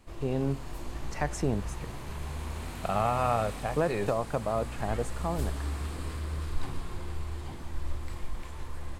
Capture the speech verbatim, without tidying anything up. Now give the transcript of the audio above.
in taxi industry. Ah, taxis. Let's talk about Travis Kalanick.